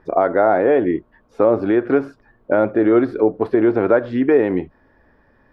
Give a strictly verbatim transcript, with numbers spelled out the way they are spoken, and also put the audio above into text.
H L são as letras anteriores ou posteriores, na verdade, de I B M.